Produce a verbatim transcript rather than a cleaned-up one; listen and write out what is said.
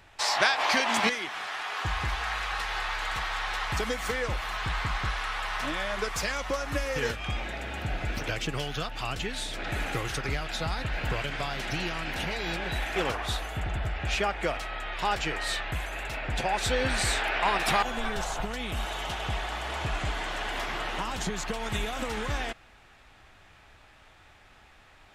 That couldn't be. To midfield. And the Tampa native. Production holds up. Hodges goes to the outside. Brought in by Dion Kane. Steelers. Shotgun. Hodges. Tosses on top. Under your screen. Hodges going the other way.